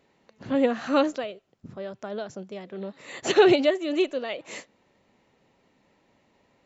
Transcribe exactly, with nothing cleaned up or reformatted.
from your house like for your toilet or something I don't know so we just use it to like